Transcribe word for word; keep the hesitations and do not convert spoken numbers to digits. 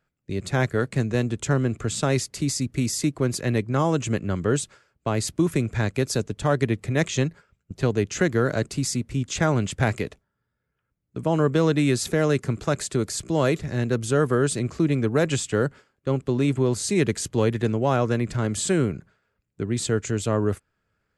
The attacker can then determine precise T C P sequence and acknowledgement numbers by spoofing packets at the targeted connection until they trigger a T C P challenge packet. The vulnerability is fairly complex to exploit, and observers, including the Register, don't believe we'll see it exploited in the wild anytime soon. The researchers are ref-